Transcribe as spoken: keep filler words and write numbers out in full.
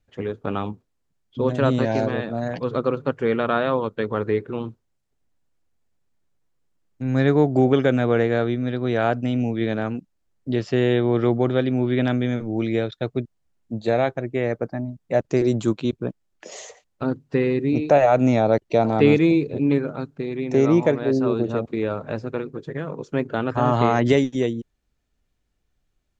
Actually उसका नाम सोच रहा नहीं था कि यार मैं मैं उस अगर उसका ट्रेलर आया हो तो एक बार देख लूँ। मेरे को गूगल करना पड़ेगा, अभी मेरे को याद नहीं मूवी का नाम। जैसे वो रोबोट वाली मूवी का नाम भी मैं भूल गया, उसका कुछ जरा करके है, पता नहीं या तेरी झुकी पे। अ, तेरी इतना याद नहीं आ रहा क्या नाम है तेरी उसका। निगाह तेरी तेरी निगाहों में करके ऐसा ही कुछ उलझा है। पिया, ऐसा करके कुछ है क्या? उसमें एक गाना था ना हाँ हाँ, तेरी। यही यही।